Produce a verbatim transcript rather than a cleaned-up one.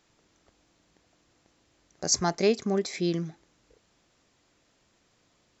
посмотреть мультфильм